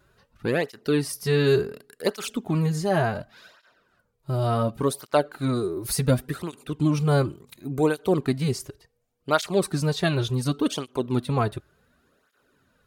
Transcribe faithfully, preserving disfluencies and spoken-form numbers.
Понимаете? То есть э, эту штуку нельзя э, просто так э, в себя впихнуть. Тут нужно более тонко действовать. Наш мозг изначально же не заточен под математику.